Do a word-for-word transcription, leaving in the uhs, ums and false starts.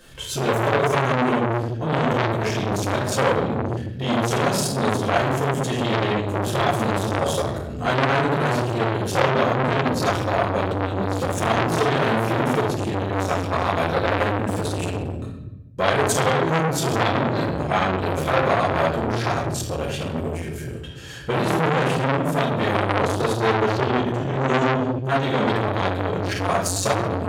Zwei Vorführungen und nun geschehen zwei Zeugen, die zulasten des dreiundfünfzigjährigen Cuxhavens aussagen. Ein einunddreißigjähriger Zollbeamter mit Sachbearbeitung des Verfahrens sowie ein vierundvierzigjähriger Sachbearbeiter der Rentenversicherung. Beide Zeugen haben zusammen im Rahmen der Fallbearbeitung Schadensberechnungen durchgeführt. Bei diesen Berechnungen fand wir heraus, dass der Beschuldigte einiger Mitarbeiter in Staatszahlungen